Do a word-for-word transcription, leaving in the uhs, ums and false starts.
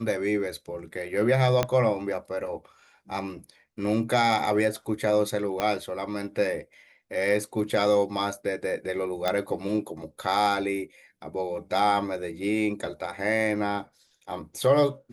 ¿Dónde vives? Porque yo he viajado a Colombia, pero am, nunca había escuchado ese lugar, solamente he escuchado más de, de- de los lugares comunes como Cali, a Bogotá, Medellín, Cartagena, am, solo